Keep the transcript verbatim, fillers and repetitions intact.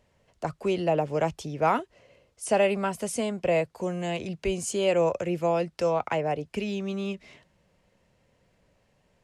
da quella lavorativa, sarà rimasta sempre con il pensiero rivolto ai vari crimini,